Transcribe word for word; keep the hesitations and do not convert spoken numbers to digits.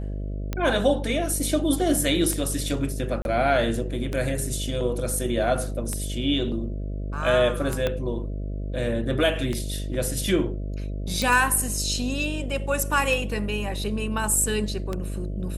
Cara, eu voltei a assistir alguns desenhos que eu assisti há muito tempo atrás. Eu peguei pra reassistir outras seriados que eu tava assistindo. É, por Ah, exemplo, é, The Blacklist. Já assistiu? já assisti, depois parei também. Achei meio maçante depois no, fu- no